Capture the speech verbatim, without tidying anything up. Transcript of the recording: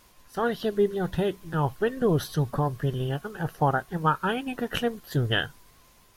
Solche Bibliotheken auf Windows zu kompilieren, erfordert immer einige Klimmzüge.